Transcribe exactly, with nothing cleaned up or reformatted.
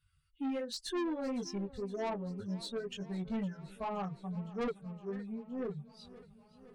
He is too lazy to waddle in search of a dinner far from the river where he lives.